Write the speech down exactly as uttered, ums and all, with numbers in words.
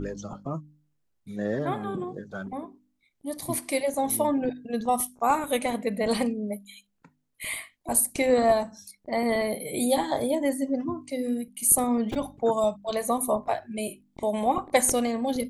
les enfants, mais Non, non, euh, non, les anim- non. Je trouve que les enfants ne, ne doivent pas regarder de l'anime parce que euh, euh, il y a, il y a des événements que, qui sont durs pour, euh, pour les enfants. Pas- Mais pour moi, personnellement, j'ai